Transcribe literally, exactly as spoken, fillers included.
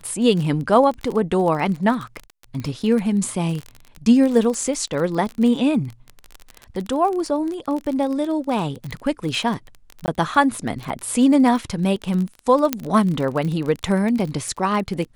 seeing him go up to a door and knock, and to hear him say, "Dear little sister, let me in." The door was only opened a little way and quickly shut, but the huntsman had seen enough to make him full of wonder when he returned and described to the